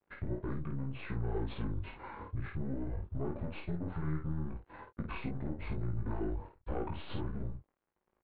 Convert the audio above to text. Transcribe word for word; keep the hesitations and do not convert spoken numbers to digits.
nur eindimensional sind, nicht nur mal kurz drüber fliegen, X und Y sowie mit der Tageszeitung.